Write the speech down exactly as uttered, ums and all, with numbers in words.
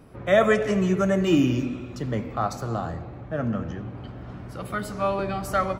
Everything you're gonna need to make pasta live. Let them know, Jew. So first of all, we're gonna start with